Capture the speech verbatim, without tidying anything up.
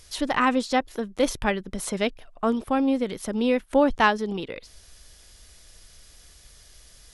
As for the average depth of this part of the Pacific, I'll inform you that it's a mere four thousand meters.